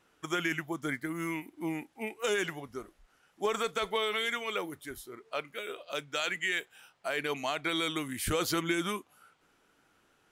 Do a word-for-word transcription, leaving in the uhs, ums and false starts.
వరదలు వెళ్ళిపోతారు, ఇటు వెళ్ళిపోతారు. వరద తక్కువ కానీ మళ్ళీ వచ్చేస్తారు. అందుకని దానికి ఆయన మాటలలో విశ్వాసం లేదు.